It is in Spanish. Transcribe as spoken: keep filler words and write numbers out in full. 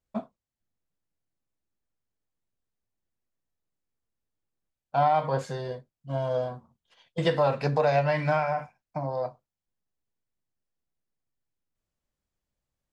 Ah, pues sí. Eh, y que por, que por allá no hay nada. Oh,